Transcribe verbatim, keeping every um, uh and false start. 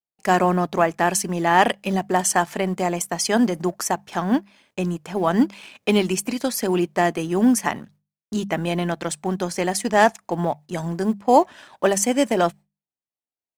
Dedicaron otro altar similar en la plaza frente a la estación de Doksa-pyeong en Itaewon, en el distrito seulita de Yongsan, y también en otros puntos de la ciudad como Yeongdeungpo o la sede de la